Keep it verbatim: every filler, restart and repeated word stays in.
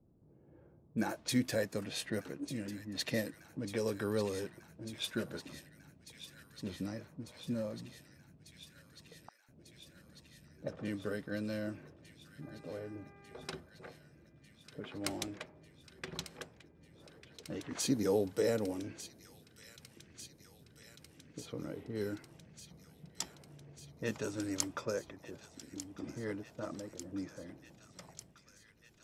Not too tight though to strip it. You know, you just can't Magilla Gorilla it and strip it. It's just nice and snug. Got the new breaker in there. Might go ahead and push them on. Now you can see the old bad one. This one right here. It doesn't even click. It just, you can hear it, it's not making anything.